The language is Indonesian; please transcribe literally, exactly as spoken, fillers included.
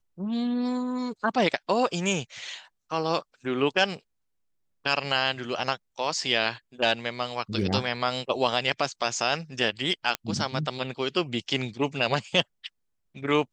Hmm, apa ya Kak? Oh ini, kalau dulu kan karena dulu anak kos ya, dan memang waktu itu Iya. memang keuangannya pas-pasan, jadi aku sama Mhm. temenku itu bikin grup namanya grup